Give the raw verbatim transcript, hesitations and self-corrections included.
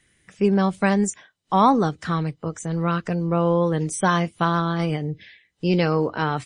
female friends all love comic books and rock and roll and sci-fi and, you know, uh,